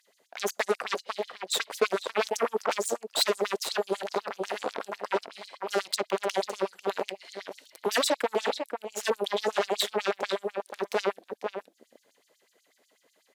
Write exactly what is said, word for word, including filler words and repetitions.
az pedig, hogy, hogy sokféle hallgatók, az sem lehet semmilyen nem csak megjelentenek meg. Nem csak a másik, ami az ember is voltam,